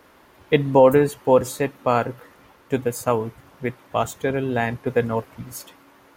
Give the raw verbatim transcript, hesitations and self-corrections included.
It borders Porset Park to the south, with pastoral land to the northeast.